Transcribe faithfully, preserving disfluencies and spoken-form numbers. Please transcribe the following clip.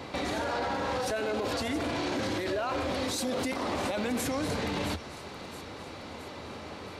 C'est un amorti. Et là, sauter, la même chose.